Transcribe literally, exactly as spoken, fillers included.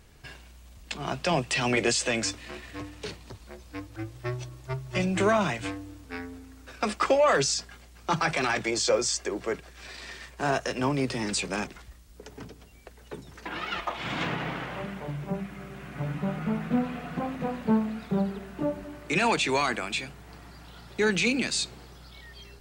Oh, don't tell me this thing's in drive. Of course. How can I be so stupid? Uh, no need to answer that. You know what you are, don't you? You're a genius.